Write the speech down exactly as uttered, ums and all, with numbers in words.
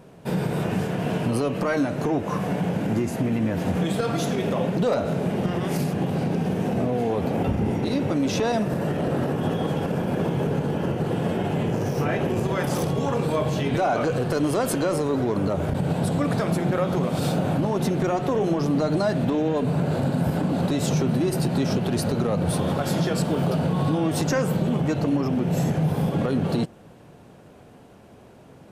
Называется правильно круг десять миллиметров. То есть это обычный металл? Да. Угу. Вот. И помещаем. А это называется горн вообще? Или да, как? Это называется газовый горн, да. Сколько там температура? Ну, температуру можно догнать до тысяча двести — тысяча триста градусов. А сейчас сколько? Ну, сейчас ну, где-то, может быть, в районе тысячи.